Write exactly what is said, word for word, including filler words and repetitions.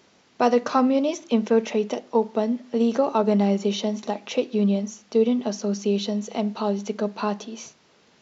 But the communists infiltrated open, legal organizations like trade unions, student associations and political parties.